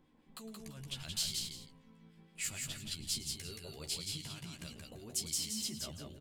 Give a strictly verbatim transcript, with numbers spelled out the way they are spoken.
高端产品，全程引进德国及意大利等国际先进的木